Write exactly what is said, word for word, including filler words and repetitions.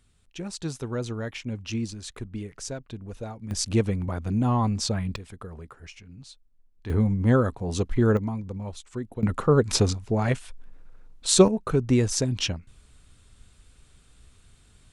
Just as the resurrection of Jesus could be accepted without misgiving by the non-scientific early Christians, to whom miracles appeared among the most frequent occurrences of life, so could the ascension.